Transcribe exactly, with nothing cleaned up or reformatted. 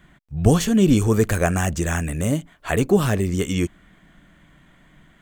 Mboco nĩ irio ihũthĩkaga na njĩra nene harĩ kũhaarĩria irio.